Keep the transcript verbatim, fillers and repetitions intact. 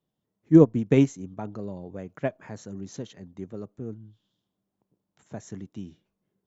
He will be based in Bangalore, where Grab has a research and development facility.